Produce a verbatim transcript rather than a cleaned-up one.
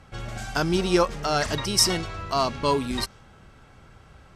a medio, uh, a decent uh, bow user.